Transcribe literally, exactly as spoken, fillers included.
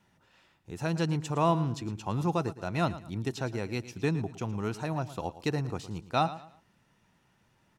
사연자님처럼 지금 전소가 됐다면 임대차 계약의 주된 목적물을 사용할 수 없게 된 것이니까